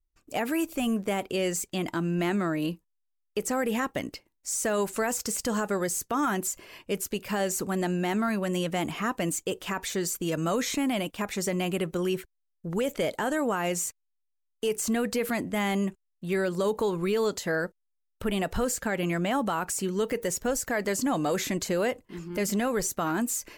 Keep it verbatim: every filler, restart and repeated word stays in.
everything that is in a memory, it's already happened. So for us to still have a response, it's because when the memory, when the event happens, it captures the emotion and it captures a negative belief with it. Otherwise, it's no different than your local realtor putting a postcard in your mailbox. You look at this postcard, there's no emotion to it. Mm-hmm. There's no response.